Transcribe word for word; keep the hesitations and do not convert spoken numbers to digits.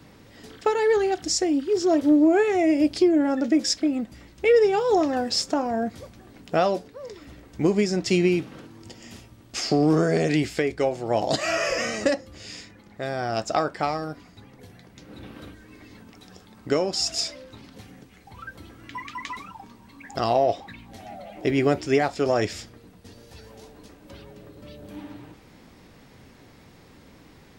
But I really have to say, he's like way cuter on the big screen. Maybe they all are, Star. Well, movies and T V, pretty fake overall. uh, that's our car. Ghost. Oh, maybe he went to the afterlife.